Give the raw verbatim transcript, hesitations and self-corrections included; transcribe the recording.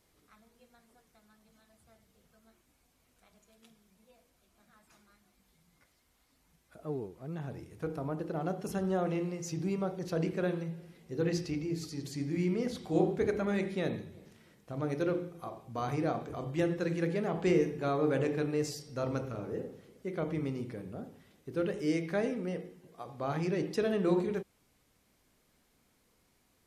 Anong gimana sa tamang gimana sa dito mah kada pengen dia itu hal සමාන. ඔව් අන්න හරි. එතකොට තමන්ට එතන අනත්ත් සංඥාව නෙන්නේ සිදුවීමක් නේ ස්ටඩි කරන්නේ. එතකොට සිදුවීමේ ස්කෝප් එක තමයි කියන්නේ. තමන් එතකොට බාහිර අභ්‍යන්තර කියලා කියන්නේ අපේ ගාව වැඩ කරන ධර්මතාවය. ඒක අපි මෙනෙහි කරනවා. එතකොට ඒකයි මේ බාහිර එච්චරනේ ලෝකෙකට